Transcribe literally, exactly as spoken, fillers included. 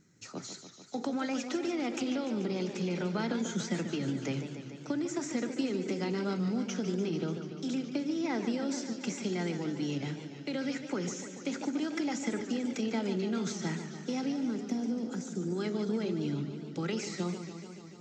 O como la historia de aquel hombre al que le robaron su serpiente. Con esa serpiente ganaba mucho dinero y le pedía a Dios que se la devolviera. Pero después descubrió que la serpiente era venenosa y había matado a su nuevo dueño. Por eso